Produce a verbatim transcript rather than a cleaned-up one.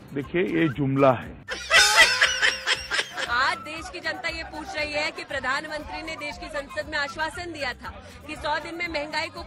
देखिए ये जुमला है। आज देश की जनता ये पूछ रही है कि प्रधानमंत्री ने देश की संसद में आश्वासन दिया था कि सौ दिन में महंगाई को